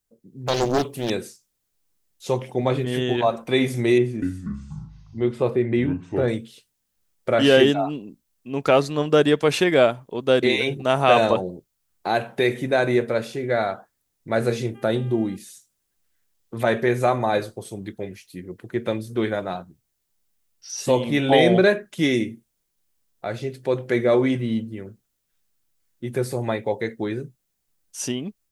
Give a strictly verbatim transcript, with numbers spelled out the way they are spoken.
Falou gotinhas. Só que como a gente ficou E, lá três meses, meio que só tem meio tanque pra e aí, chegar. n- no caso, não daria pra chegar. Ou daria, na rapa. Então, até que daria pra chegar, mas a gente tá em dois. Vai pesar mais o consumo de combustível, porque estamos em dois na nave. Só Sim, que bom. lembra que a gente pode pegar o Iridium e transformar em qualquer coisa. Sim.